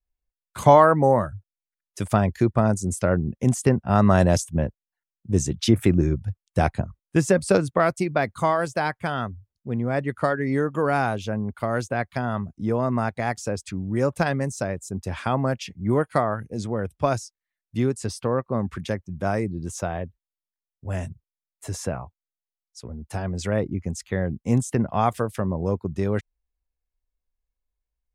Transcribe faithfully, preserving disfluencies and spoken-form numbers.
car more. To find coupons and start an instant online estimate, visit jiffy lube dot com. This episode is brought to you by cars dot com. When you add your car to your garage on cars dot com, you'll unlock access to real-time insights into how much your car is worth. Plus, view its historical and projected value to decide when to sell. So when the time is right, you can secure an instant offer from a local dealer.